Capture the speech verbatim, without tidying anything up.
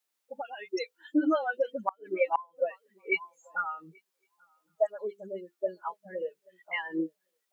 What I do. It's not like it doesn't bother me at all, but it's um, definitely something that's been an alternative. And